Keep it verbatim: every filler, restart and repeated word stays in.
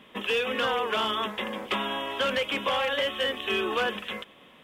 do no wrong. So Nicky boy, listen to us.